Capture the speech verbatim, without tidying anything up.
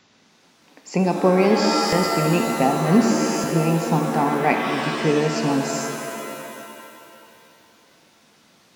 Singaporeans possess unique balance, doing some downright ridiculous ones.